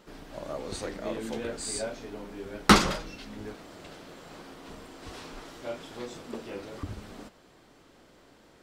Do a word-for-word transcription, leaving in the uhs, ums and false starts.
Oh, that was like out of focus.